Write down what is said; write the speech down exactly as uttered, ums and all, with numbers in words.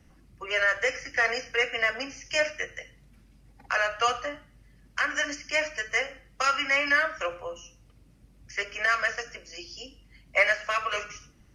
που για να αντέξει κανείς πρέπει να μην σκέφτεται. Αλλά τότε, αν δεν σκέφτεται, πάβει να είναι άνθρωπος. Ξεκινά μέσα στην ψυχή ένας φαύλος